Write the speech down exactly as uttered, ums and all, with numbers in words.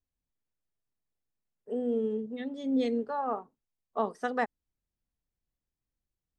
อืมงั้นเย็นๆก็ออกสักแบบ